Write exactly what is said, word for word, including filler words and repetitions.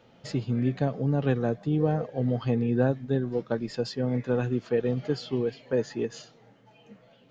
Análisis indica una relativa homogeneidad de vocalización entre las diferentes subespecies.